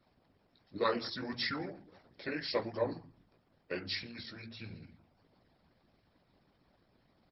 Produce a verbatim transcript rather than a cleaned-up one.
Lai Siu Chiu, K. Shanmugam, and Chi Sui Ki.